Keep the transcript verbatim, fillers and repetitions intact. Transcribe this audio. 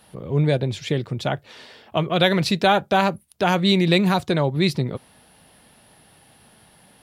undvære den sociale kontakt. Og, og der kan man sige, der, der, der har vi egentlig længe haft den overbevisning,